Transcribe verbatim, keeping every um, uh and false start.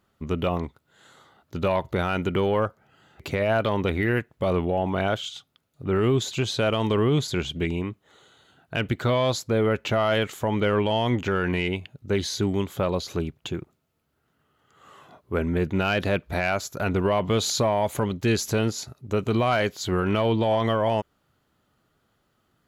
The dog. The dog behind the door. The cat on the hearth by the wall masts. The rooster sat on the rooster's beam. And because they were tired from their long journey, they soon fell asleep too. When midnight had passed and the robbers saw from a distance that the lights were no longer on,